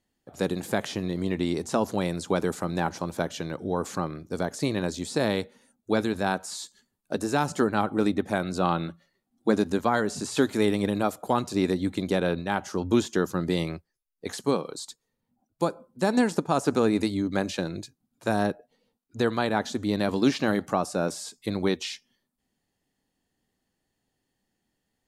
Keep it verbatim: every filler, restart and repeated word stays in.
that infection immunity itself wanes, whether from natural infection or from the vaccine. And as you say, whether that's a disaster or not really depends on whether the virus is circulating in enough quantity that you can get a natural booster from being exposed. But then there's the possibility that you mentioned that there might actually be an evolutionary process in which